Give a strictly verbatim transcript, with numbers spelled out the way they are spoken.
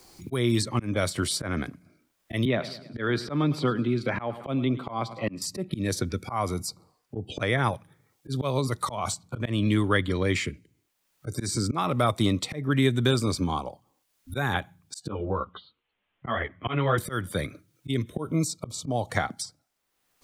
weighs on investor sentiment. And yes, there is some uncertainty as to how funding cost and stickiness of deposits will play out, as well as the cost of any new regulation. But this is not about the integrity of the business model. That still works. All right, on to our third thing, the importance of small caps.